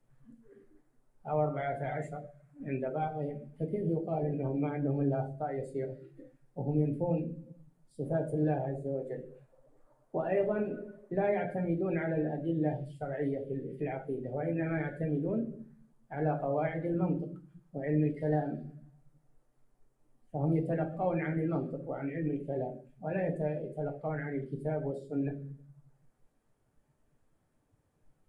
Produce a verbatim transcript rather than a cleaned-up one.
أو أربعة عشر عند بعضهم، فكيف يقال إنهم ما عندهم إلا أخطاء يسيرة وهم ينفون صفات الله عز وجل؟ وأيضا لا يعتمدون على الأدلة الشرعية في العقيدة، وإنما يعتمدون على قواعد المنطق وعلم الكلام، فهم يتلقون عن المنطق وعن علم الكلام ولا يتلقون عن الكتاب والسنة.